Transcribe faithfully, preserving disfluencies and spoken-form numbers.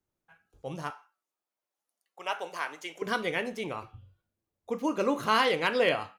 ผมถามคุณนัทผมถามจริงๆคุณทำอย่างนั้นจริงๆเหรอคุณพูดกับลูกค้าอย่างนั้นเลยเหรอ